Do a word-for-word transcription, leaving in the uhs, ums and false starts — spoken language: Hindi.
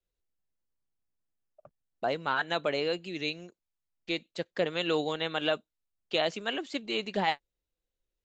भाई मानना पड़ेगा कि रिंग के चक्कर में लोगों ने मतलब कैसी मतलब सिर्फ ये दिखाया